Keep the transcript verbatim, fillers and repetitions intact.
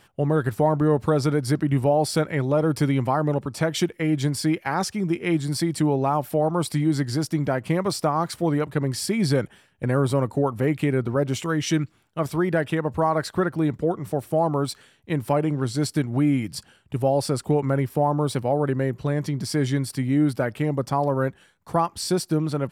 Well, American Farm Bureau President Zippy Duvall sent a letter to the Environmental Protection Agency asking the agency to allow farmers to use existing dicamba stocks for the upcoming season. An Arizona court vacated the registration of three dicamba products critically important for farmers in fighting resistant weeds. Duvall says, quote, many farmers have already made planting decisions to use dicamba-tolerant crop systems and have